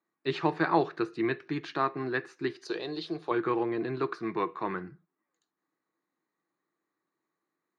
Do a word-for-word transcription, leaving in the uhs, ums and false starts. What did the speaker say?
Ich hoffe auch, dass die Mitgliedstaaten letztlich zu ähnlichen Folgerungen in Luxemburg kommen.